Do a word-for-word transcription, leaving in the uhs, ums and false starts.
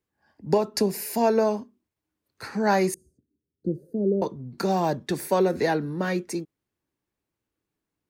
but to follow Christ, to follow God, to follow the Almighty.